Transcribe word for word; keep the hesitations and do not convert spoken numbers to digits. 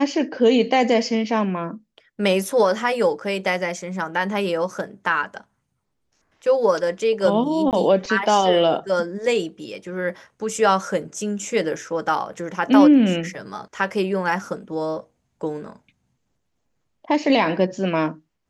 它是可以带在身上吗？没错，它有可以戴在身上，但它也有很大的。就我的这个谜哦，底，我知它道了。是一个类别，就是不需要很精确的说到，就是它到底是嗯，什么，它可以用来很多功能。它是两个字吗？